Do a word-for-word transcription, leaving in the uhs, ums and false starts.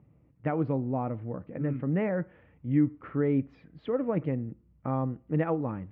that was a lot of work. And mm. then from there, you create sort of like an um, an outline